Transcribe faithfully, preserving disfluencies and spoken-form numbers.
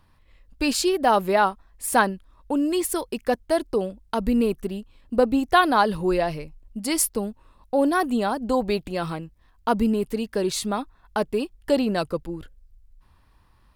ਪਿਸ਼ੀ ਦਾ ਵਿਆਹ ਸੰਨ ਉੱਨੀ ਸੌ ਇਕਹੱਤਰ ਤੋਂ ਅਭਿਨੇਤਰੀ ਬਬੀਤਾ ਨਾਲ ਹੋਇਆ ਹੈ, ਜਿਸ ਤੋਂ ਉਨ੍ਹਾਂ ਦੀਆਂ ਦੋ ਬੇਟੀਆਂ ਹਨ, ਅਭਿਨੇਤਰੀ ਕਰਿਸ਼ਮਾ ਅਤੇ ਕਰੀਨਾ ਕਪੂਰ।